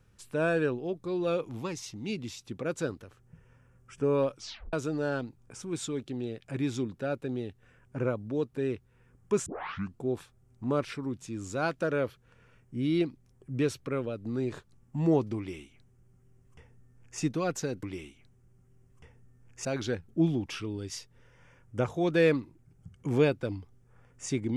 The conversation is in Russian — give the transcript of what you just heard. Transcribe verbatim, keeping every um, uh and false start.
ставил около восемьдесят процентов, что связано с высокими результатами работы поставщиков, маршрутизаторов и беспроводных модулей. Ситуация также улучшилась. Доходы в этом сегменте